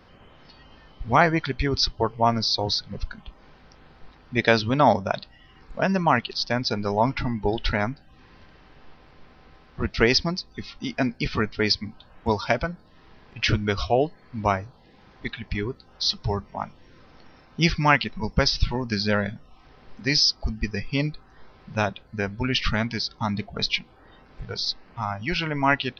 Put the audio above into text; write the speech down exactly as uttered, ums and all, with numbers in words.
Why weekly pivot support one is so significant? Because we know that when the market stands in the long-term bull trend, retracement, if and if retracement will happen, it should be held by weekly pivot support one. If market will pass through this area, this could be the hint that the bullish trend is under question, because uh, usually market